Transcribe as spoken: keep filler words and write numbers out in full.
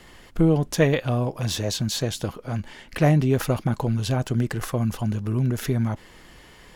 Pearl T L zesenzestig, een klein diafragma condensatormicrofoon van de beroemde firma